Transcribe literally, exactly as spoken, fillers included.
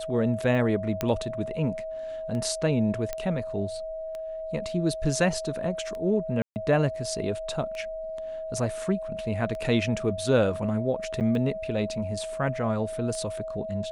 were invariably blotted with ink and stained with chemicals. Yet he was possessed of extraordinary delicacy of touch, as I frequently had occasion to observe when I watched him manipulating his fragile philosophical instruments.